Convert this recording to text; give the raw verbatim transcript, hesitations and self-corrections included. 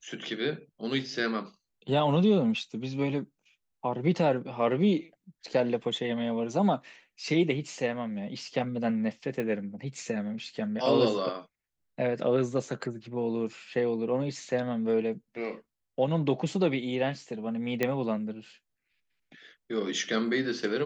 Süt gibi. Onu hiç sevmem. Ya onu diyorum işte. Biz böyle harbi ter, harbi kelle paça yemeye varız ama şeyi de hiç sevmem ya. İşkembeden nefret ederim ben. Hiç sevmem işkembe. Allah Ağızda, Allah. evet ağızda sakız gibi olur, şey olur. Onu hiç sevmem böyle. Yo, Onun dokusu da bir iğrençtir. Bana midemi bulandırır. yo işkembeyi de severim.